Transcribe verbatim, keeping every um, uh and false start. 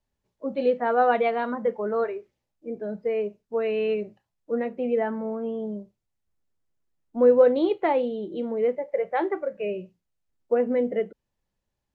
utilizaba varias gamas de colores. Entonces fue una actividad muy, muy bonita y, y muy desestresante porque pues me entretuve.